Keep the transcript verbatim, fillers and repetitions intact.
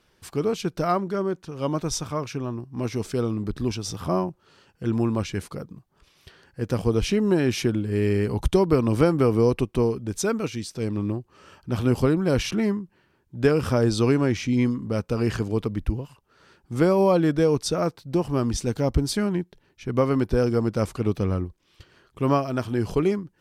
הפקדות שטעם גם את רמת השכר שלנו, מה שהופיע לנו בתלוש השכר, אל מול מה שהפקדנו. את החודשים של אוקטובר, נובמבר ואוטוטו דצמבר שהסתיים לנו, אנחנו יכולים להשלים דרך האזורים האישיים באתרי חברות הביטוח, ואו על ידי הוצאת דוח מהמסלקה הפנסיונית, שבא ומתאר גם את ההפקדות הללו. כלומר, אנחנו יכולים